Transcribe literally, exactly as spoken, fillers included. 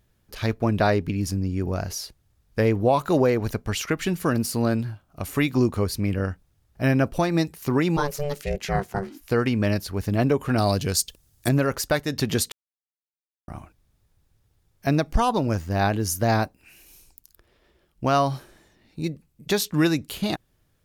type one diabetes in the U S. They walk away with a prescription for insulin, a free glucose meter, and an appointment three months in the future for thirty minutes with an endocrinologist, and they're expected to just And the problem with that is that, well, you just really can't.